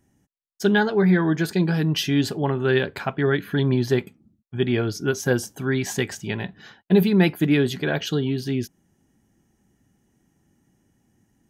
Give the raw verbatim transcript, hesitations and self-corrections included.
So now that we're here, we're just going to go ahead and choose one of the copyright-free music videos that says three sixty in it. And if you make videos, you could actually use these